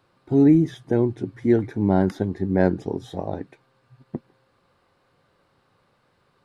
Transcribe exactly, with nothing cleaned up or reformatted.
Please don't appeal to my sentimental side.